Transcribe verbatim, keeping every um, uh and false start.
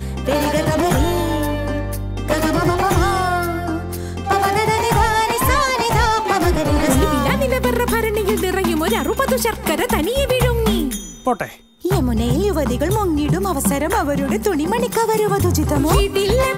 ശർക്കര തനിയെ വിഴുങ്ങി പോട്ടെ. യമുനയിൽ യുവതികൾ മുങ്ങിടും അവസരം അവരുടെ തുണിമണിക്കവരുവതുചിതമോ?